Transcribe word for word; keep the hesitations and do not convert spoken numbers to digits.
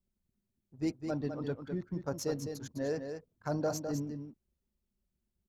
Bewegt man den unterkühlten Patienten zu schnell, kann das den